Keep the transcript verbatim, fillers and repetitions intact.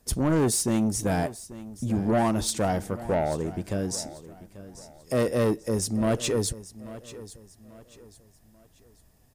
it's one of those things that you want to strive for quality, because as much as